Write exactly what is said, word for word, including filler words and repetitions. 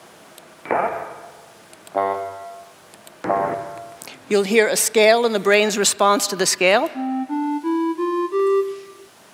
You'll hear a scale and the brain's response to the scale.